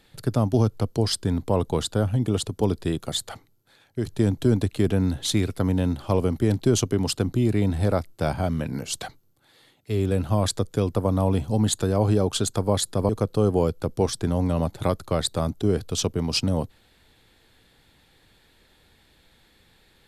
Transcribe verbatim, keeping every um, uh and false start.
Jatketaan puhetta Postin palkoista ja henkilöstöpolitiikasta. Yhtiön työntekijöiden siirtäminen halvempien työsopimusten piiriin herättää hämmennystä. Eilen haastateltavana oli omistajaohjauksesta vastaava, joka toivoo, että Postin ongelmat ratkaistaan työehtosopimusneuvotteluilla.